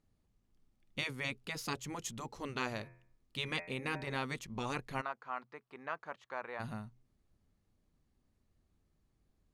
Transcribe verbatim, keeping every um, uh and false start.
ਇਹ ਵੇਖ ਕੇ ਸੱਚਮੁੱਚ ਦੁੱਖ ਹੁੰਦਾ ਹੈ ਕਿ ਮੈਂ ਇਨ੍ਹਾਂ ਦਿਨਾਂ ਵਿੱਚ ਬਾਹਰ ਖਾਣਾ ਖਾਣ 'ਤੇ ਕਿੰਨਾ ਖ਼ਰਚ ਕਰ ਰਿਹਾ ਹਾਂ।